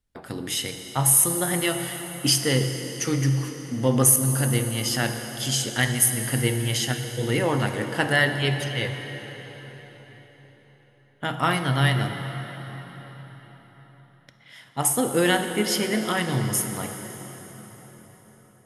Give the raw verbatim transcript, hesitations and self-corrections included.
Alakalı bir şey. Aslında hani işte çocuk babasının kaderini yaşar, kişi annesinin kaderini yaşar olayı oradan geliyor. Kader diye bir şey yok. Ha, aynen aynen. Aslında öğrendikleri şeylerin aynı olmasından.